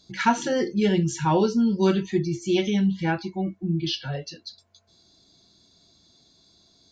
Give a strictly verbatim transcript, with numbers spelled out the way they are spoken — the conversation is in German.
Kassel-Ihringshausen wurde für die Serienfertigung umgestaltet.